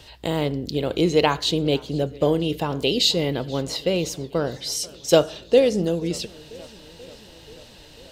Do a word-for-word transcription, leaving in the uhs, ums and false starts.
And, you know, is it actually making the bony foundation of one's face worse? So there is no research